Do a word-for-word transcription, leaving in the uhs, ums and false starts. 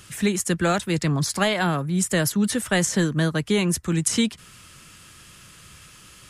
De fleste blot vil demonstrere og vise deres utilfredshed med regeringens politik.